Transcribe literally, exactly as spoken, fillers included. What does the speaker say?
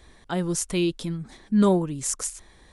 I was taking no risks.